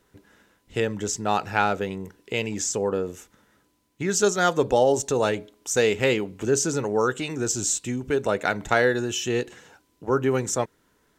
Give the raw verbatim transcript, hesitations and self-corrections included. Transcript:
him just not having any sort of, he just doesn't have the balls to like say, hey, this isn't working. This is stupid. Like, I'm tired of this shit. We're doing something.